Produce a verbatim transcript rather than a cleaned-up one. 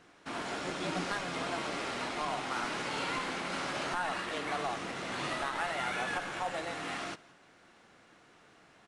เมื่อกี้มันตั้งนี้แล้วมันออกมาถ้าเป็นตลอดจากอะไรอ่ะแล้วถ้าเข้าไปเล่นเนี่ย